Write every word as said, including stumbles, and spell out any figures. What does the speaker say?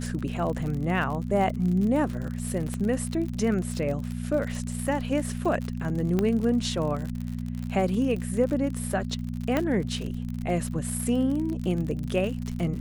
who beheld him now that never since Mister Dimmesdale first set his foot on the New England shore had he exhibited such energy as was seen in the gait and